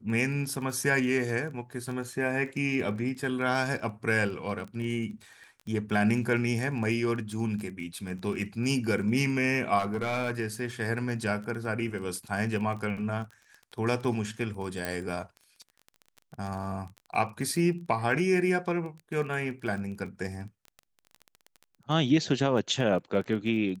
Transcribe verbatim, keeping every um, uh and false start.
Main समस्या ये है, मुख्य समस्या है कि अभी चल रहा है अप्रैल, और अपनी ये प्लानिंग करनी है मई और जून के बीच में। तो इतनी गर्मी में आगरा जैसे शहर में जाकर सारी व्यवस्थाएं जमा करना थोड़ा तो मुश्किल हो जाएगा। आ, आप किसी पहाड़ी एरिया पर क्यों नहीं प्लानिंग करते हैं? हाँ, ये सुझाव अच्छा है आपका, क्योंकि